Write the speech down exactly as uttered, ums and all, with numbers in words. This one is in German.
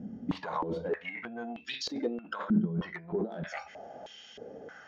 sich daraus ergebenden witzigen, doppeldeutigen oder einfach.